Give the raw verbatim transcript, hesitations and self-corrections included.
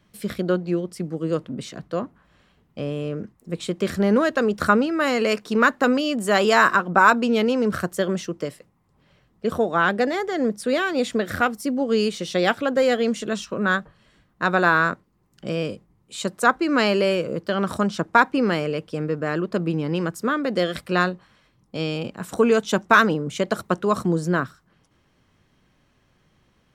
יחידות דיור ציבוריות בשעתו, וכשתכננו את המתחמים האלה, כמעט תמיד זה היה ארבעה בניינים עם חצר משותפת. לכאורה, גן עדן מצוין, יש מרחב ציבורי ששייך לדיירים של השכונה, אבל השצ"פים האלה, יותר נכון שפ"פים האלה, כי הם בבעלות הבניינים עצמם בדרך כלל, הפכו להיות שפ"מים, שטח פתוח מוזנח.